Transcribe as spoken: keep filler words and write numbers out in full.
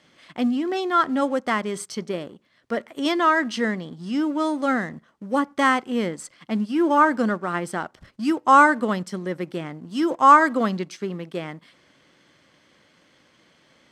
And you may not know what that is today, but in our journey, you will learn what that is. And you are going to rise up. You are going to live again. You are going to dream again.